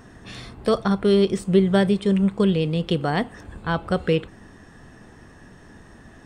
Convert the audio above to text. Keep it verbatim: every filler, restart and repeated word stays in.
तो आप इस बिलवादी चूर्ण को लेने के बाद आपका पेट